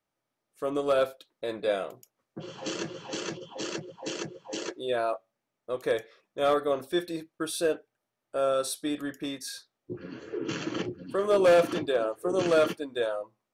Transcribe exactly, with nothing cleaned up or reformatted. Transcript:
from the left and down. Yeah. Okay. Now we're going fifty percent uh, speed repeats from the left and down, from the left and down.